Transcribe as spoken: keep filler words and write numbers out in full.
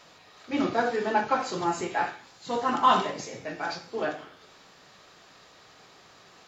Minun täytyy mennä katsomaan sitä. Suothan anteeksi, etten pääse tulemaan.